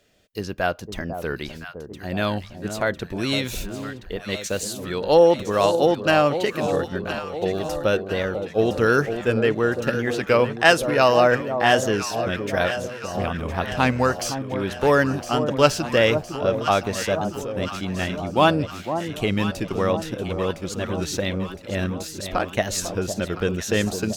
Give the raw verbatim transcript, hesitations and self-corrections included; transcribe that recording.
is about to turn thirty. I know, it's hard to believe. It makes us feel old. We're all old now. Jake and Jordan are not old, but they're older than they were ten years ago, as we all are, as is Mike Trout. We all know how time works. He was born on the blessed day of August seventh, nineteen ninety-one. He came into the world, and the world was never the same, and this podcast has never been the same since